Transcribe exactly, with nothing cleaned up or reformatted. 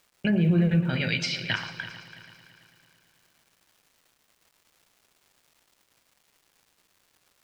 那你会跟朋友一起打吗？